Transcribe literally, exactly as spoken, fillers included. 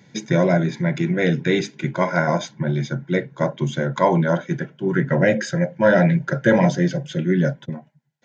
Eesti alevis nägin veel teistki kaheastmelise plekkkatuse ja kauni arhitektuuriga väiksemat maja ning ka tema seisab seal hüljatuna.